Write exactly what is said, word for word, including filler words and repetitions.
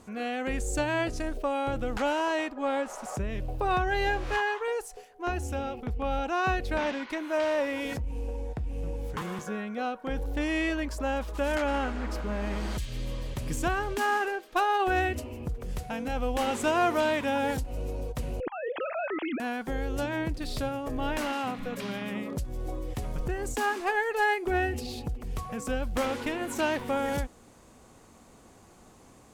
Mary searching for the right words to say, for I embarrass myself with what I try to convey. I'm freezing up with feelings left there unexplained. Cause I'm not a poet, I never was a writer. Never learned to show my love that way. But this unheard language is a broken cipher.